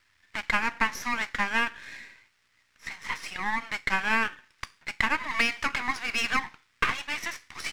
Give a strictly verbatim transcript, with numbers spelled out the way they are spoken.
de cada paso, de cada sensación, de cada, de cada momento que hemos vivido. Hay veces positivas